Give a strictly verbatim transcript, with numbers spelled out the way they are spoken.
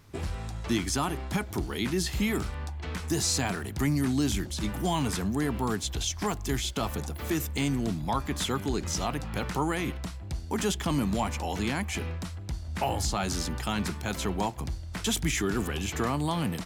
The Exotic Pet Parade is here. This Saturday, bring your lizards, iguanas, and rare birds to strut their stuff at the fifth Annual Market Circle Exotic Pet Parade. Or just come and watch all the action. All sizes and kinds of pets are welcome. Just be sure to register online at